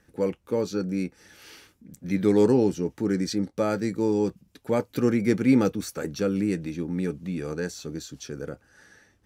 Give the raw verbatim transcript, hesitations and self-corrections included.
qualcosa di, di doloroso oppure di simpatico, quattro righe prima tu stai già lì e dici, oh mio Dio, adesso che succederà?